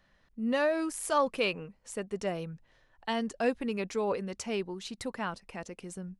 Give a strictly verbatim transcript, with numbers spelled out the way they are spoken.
"No sulking," said the dame, and opening a drawer in the table she took out a catechism.